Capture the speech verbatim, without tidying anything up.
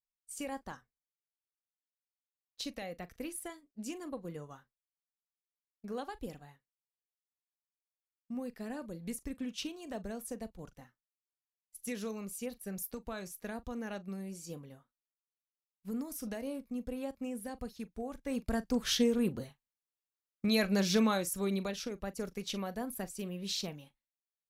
Сирота. Читает актриса Дина Бабулева. Глава первая. Мой корабль без приключений добрался до порта. С тяжелым сердцем ступаю с трапа на родную землю. В нос ударяют неприятные запахи порта и протухшей рыбы. Нервно сжимаю свой небольшой потертый чемодан со всеми вещами.